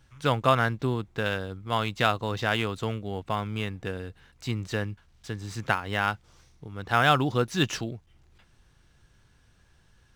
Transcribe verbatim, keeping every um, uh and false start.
这种高难度的贸易架构下，又有中国方面的竞争，甚至是打压，我们台湾要如何自处？